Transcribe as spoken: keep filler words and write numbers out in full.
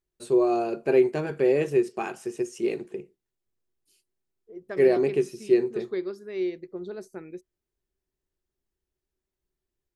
o a treinta F P S, parce, se siente. Eh, también lo Créame que que se sí, los siente. juegos de, de consola están